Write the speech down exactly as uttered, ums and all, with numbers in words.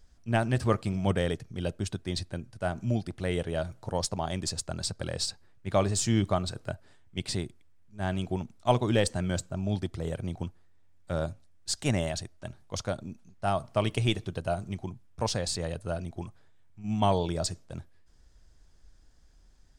nämä networking-modeelit, millä pystyttiin sitten tätä multiplayeria korostamaan entisestään näissä peleissä, mikä oli se syy kanssa, että miksi nämä niin kuin, alkoi yleistää myös tätä multiplayer niin kuin, ö, skeneä sitten, koska tämä oli kehitetty tätä niin kuin, prosessia ja tätä niin kuin, mallia sitten.